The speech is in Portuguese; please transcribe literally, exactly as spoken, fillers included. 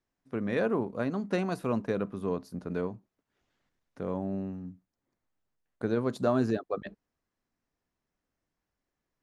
primeiro, aí não tem mais fronteira pros outros, entendeu? Então, quer dizer, eu vou te dar um exemplo.